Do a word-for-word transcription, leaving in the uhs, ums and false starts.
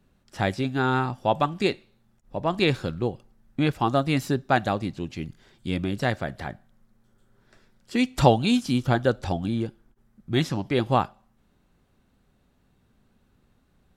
彩晶啊、华邦电，华邦电很弱，因为防撞电视半导体族群也没再反弹。至于统一集团的统一没什么变化，